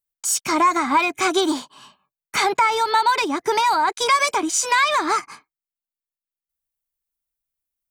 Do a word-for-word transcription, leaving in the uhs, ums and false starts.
力がある限り、艦隊を守る役目を諦めたりしないわ。